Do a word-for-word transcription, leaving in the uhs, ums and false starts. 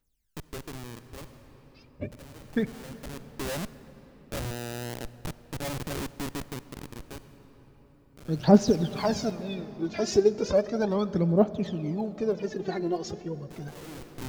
بتحس بتحس ان ايه، بتحس ان انت ساعات كده لو انت لما رحتش اليوم كده بتحس ان في حاجه ناقصه في يومك كده.